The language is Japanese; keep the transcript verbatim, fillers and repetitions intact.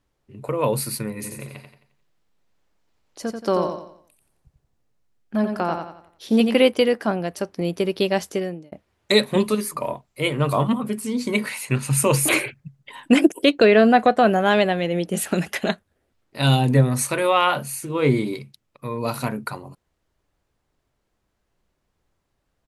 これはおすすめですね。ちょっと、なんか、ひねくれてる感がちょっと似てる気がしてるんで。え、本当ですか？え、なんかあんま別にひねくれてなさそうですけど。なんか結構いろんなことを斜めな目で見てそうだから。あー、でもそれはすごいわかるかも。